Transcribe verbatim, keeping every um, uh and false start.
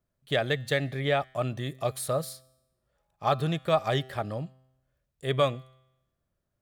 କି Alexandria on the Oxus, ଆଧୁନିକ I Khanoum ଏବଂ